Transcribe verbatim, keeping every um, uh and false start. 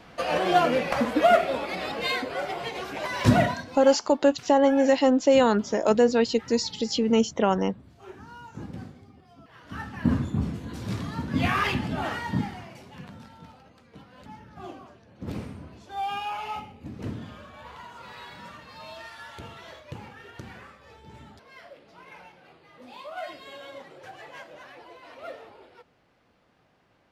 Horoskopy wcale nie zachęcające. Odezwał się ktoś z przeciwnej strony.